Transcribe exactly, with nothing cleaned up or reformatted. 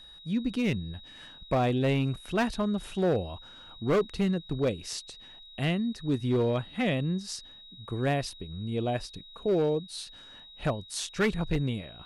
You begin by laying flat on the floor, roped in at the waist, and with your hands grasping the elastic cords held straight up in the air.